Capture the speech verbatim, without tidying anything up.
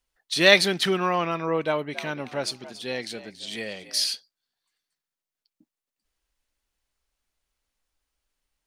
Jags win two in a row and on the road. That would be kind of impressive, but the Jags are the Jags.